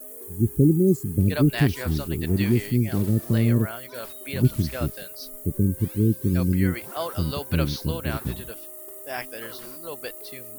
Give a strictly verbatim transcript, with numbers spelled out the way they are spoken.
You get up, Nash, you have something to do here. You can't lay around, you gotta beat up some skeletons. No fury. Oh, a little bit of slowdown due to the fact that there's a little bit too